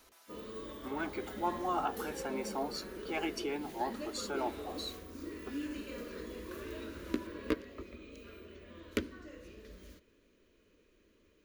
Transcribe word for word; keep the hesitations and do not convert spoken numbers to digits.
Moins que trois mois après sa naissance, Pierre-Étienne rentre seul en France.